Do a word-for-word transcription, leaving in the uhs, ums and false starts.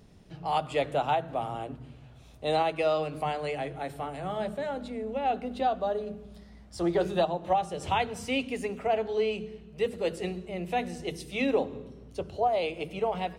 object to hide behind. And I go and finally I, I find, oh, I found you. Wow, good job, buddy. So we go through that whole process. Hide and seek is incredibly difficult. It's in, in fact, it's, it's futile to play if you don't have